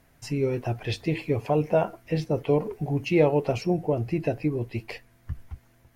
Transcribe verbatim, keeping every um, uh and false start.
Informazio eta prestigio falta ez dator gutxiagotasun kuantitatibotik.